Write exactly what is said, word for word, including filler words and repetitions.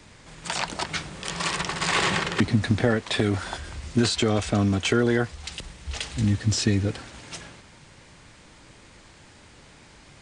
You can compare it to this jaw found much earlier, and you can see that